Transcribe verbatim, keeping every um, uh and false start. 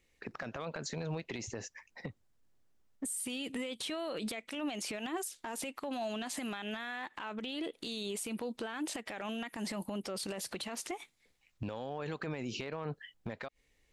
que cantaban canciones muy tristes. Sí, de hecho, ya que lo mencionas, hace como una semana Avril y Simple Plan sacaron una canción juntos. ¿La escuchaste? No, es lo que me dijeron. Me acabo